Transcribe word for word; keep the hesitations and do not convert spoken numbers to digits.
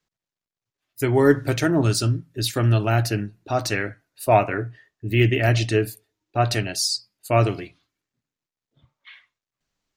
The word paternalism is from the Latin "pater", father, via the adjective "paternus", fatherly.